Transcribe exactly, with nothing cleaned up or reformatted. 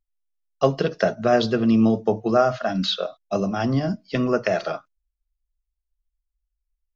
El tractat va esdevenir molt popular a França, Alemanya i Anglaterra.